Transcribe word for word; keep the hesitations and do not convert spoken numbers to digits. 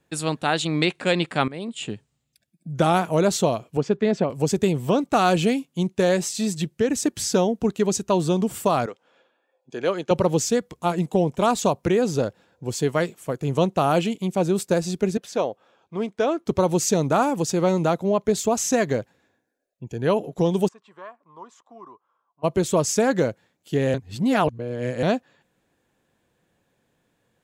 desvantagem mecanicamente? Dá, olha só, você tem assim, ó, você tem vantagem em testes de percepção porque você está usando o faro, entendeu? Então, para você encontrar a sua presa, você vai, tem vantagem em fazer os testes de percepção. No entanto, para você andar, você vai andar com uma pessoa cega, entendeu? Quando você estiver no escuro. Uma pessoa cega, que é genial, é... é